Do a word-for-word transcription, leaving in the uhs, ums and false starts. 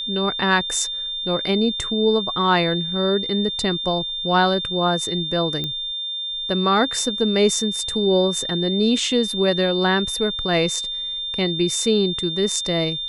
nor axe, nor any tool of iron heard in the temple while it was in building. The marks of the mason's tools and the niches where their lamps were placed can be seen to this day.